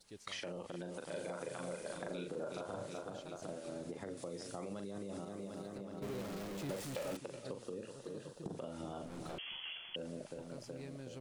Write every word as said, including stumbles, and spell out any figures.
شغلانات قلب لها لها لها دي حاجة كويسة عموما يعني يعني يعني بشتغل سوفت وير.